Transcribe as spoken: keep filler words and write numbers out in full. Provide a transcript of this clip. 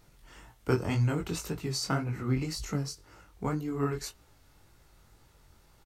But I noticed that you sounded really stressed when you were explaining.